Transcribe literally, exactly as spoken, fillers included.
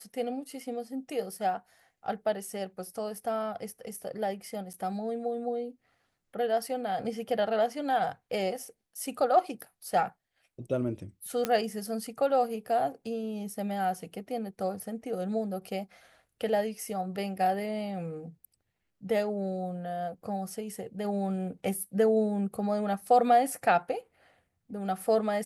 tiene muchísimo sentido. O sea, al parecer, pues todo está, esta- esta- la adicción está muy, muy, muy relacionada, ni siquiera relacionada, es psicológica. O sea, Totalmente. sus raíces son psicológicas y se me hace que tiene todo el sentido del mundo que, que la adicción venga de, mm, de un, eh, ¿cómo se dice? De un, es, de un, como de una forma de escape, de una forma de